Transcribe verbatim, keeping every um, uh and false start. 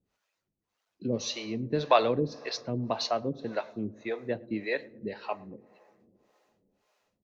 Los siguientes valores están basados en la función de acidez de Hammett.